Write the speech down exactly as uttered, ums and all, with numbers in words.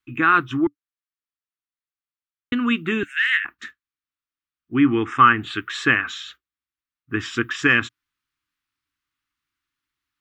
God's word. When we do that, we will find success. The success